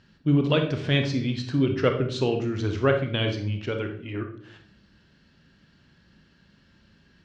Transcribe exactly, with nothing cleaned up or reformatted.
We would like to fancy these two intrepid soldiers as recognizing each other here.